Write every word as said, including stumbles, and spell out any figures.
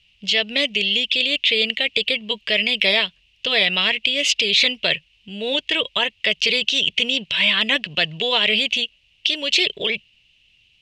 जब मैं दिल्ली के लिए ट्रेन का टिकट बुक करने गया तो M R T S station पर मूत्र और कचरे की इतनी भयानक बदबू आ रही थी कि मुझे उल्टी